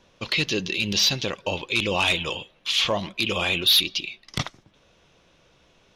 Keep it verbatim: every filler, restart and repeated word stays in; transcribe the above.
Located in the center of Iloilo from Iloilo City.